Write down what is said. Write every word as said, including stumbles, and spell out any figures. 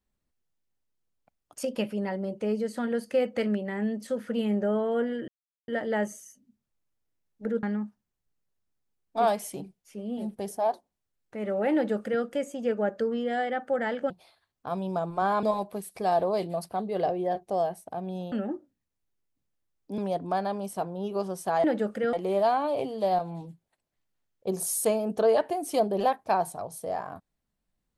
Sí, que finalmente ellos son los que terminan sufriendo l- la- las brutanas, Ay, sí. sí, Empezar. pero bueno, yo creo que si llegó a tu vida era por algo, A mi mamá, no, pues claro, él nos cambió la vida a todas. A mí, ¿no? mi hermana, mis amigos, o sea, Bueno, yo creo, él era el, em, el centro de atención de la casa, o sea.